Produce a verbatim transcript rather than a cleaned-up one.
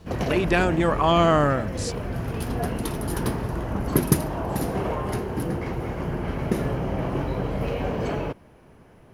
Lay down your arms.